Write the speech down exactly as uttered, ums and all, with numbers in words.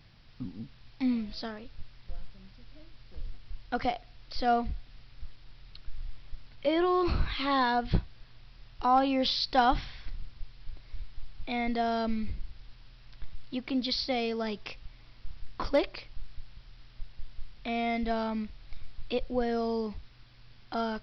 Mm, sorry. Okay, so it'll have all your stuff, and um, you can just say like click, and um, it will uh,